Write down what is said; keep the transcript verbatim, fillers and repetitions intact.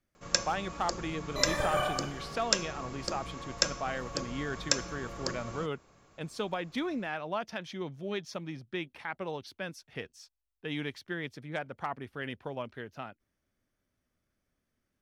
buying a property with a lease option, then you're selling it on a lease option to a tenant buyer within a year or two or three or four down the road. And so by doing that, a lot of times you avoid some of these big capital expense hits that you'd experience if you had the property for any prolonged period of time.